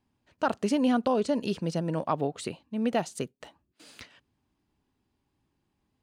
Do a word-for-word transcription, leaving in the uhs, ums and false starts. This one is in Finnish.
Tarttisin ihan toisen ihmisen minun avuksi, niin mitäs sitten?